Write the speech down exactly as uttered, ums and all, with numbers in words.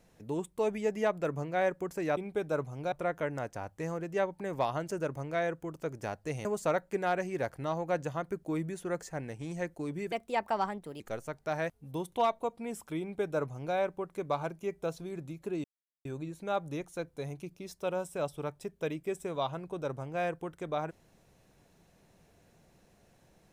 दोस्तों अभी यदि आप दरभंगा एयरपोर्ट से इन पे दरभंगा यात्रा करना चाहते हैं और यदि आप अपने वाहन से दरभंगा एयरपोर्ट तक जाते हैं वो सड़क किनारे ही रखना होगा, जहाँ पे कोई भी सुरक्षा नहीं है, कोई भी व्यक्ति आपका वाहन चोरी कर सकता है। दोस्तों आपको अपनी स्क्रीन पे दरभंगा एयरपोर्ट के बाहर की एक तस्वीर दिख रही होगी, जिसमें आप देख सकते हैं कि किस तरह से असुरक्षित तरीके से वाहन को दरभंगा एयरपोर्ट के बाहर